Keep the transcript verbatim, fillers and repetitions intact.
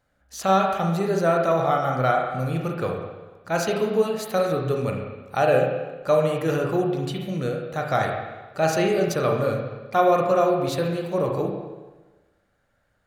सा थामजि रोजा दावहा नांग्रा नङिफोरखौ गासैखौबो सिथारजोबदोंमोन आरो गावनि गोहोखौ दिन्थिफुंनो थाखाय गासै ओनसोलावनो टावारफोराव बिसोरनि खर'खौ